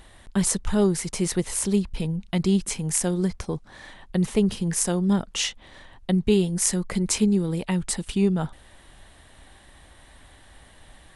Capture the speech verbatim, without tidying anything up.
I suppose it is with sleeping and eating so little, and thinking so much, and being so continually out of humour.